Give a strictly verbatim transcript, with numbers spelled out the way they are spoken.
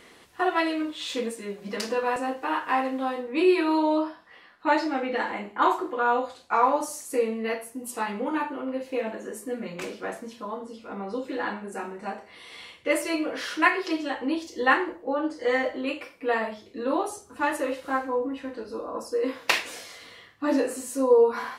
Hallo meine Lieben, schön, dass ihr wieder mit dabei seid bei einem neuen Video. Heute mal wieder ein aufgebraucht aus den letzten zwei Monaten ungefähr und das ist eine Menge. Ich weiß nicht, warum sich auf einmal so viel angesammelt hat. Deswegen schnacke ich nicht lang und äh, leg gleich los. Falls ihr euch fragt, warum ich heute so aussehe. Heute ist es so